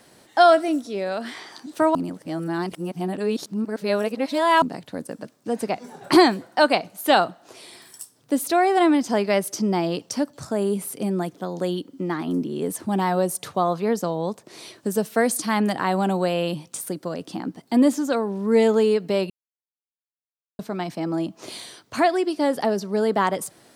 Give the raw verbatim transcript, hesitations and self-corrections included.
Oh, thank you. For me looking on that, can get handed back towards it, but that's okay. Okay, so the story that I'm going to tell you guys tonight took place in like the late nineties when I was twelve years old. It was the first time that I went away to sleepaway camp, and this was a really big for my family, partly because I was really bad at